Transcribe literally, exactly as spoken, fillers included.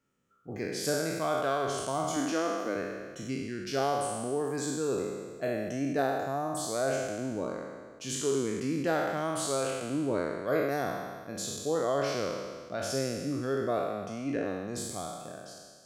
We'll get seventy-five dollars sponsored job credit to get your jobs more visibility at Indeed.com slash Blue Wire. Just go to Indeed.com slash Blue Wire right now and support our show by saying you heard about Indeed on this podcast.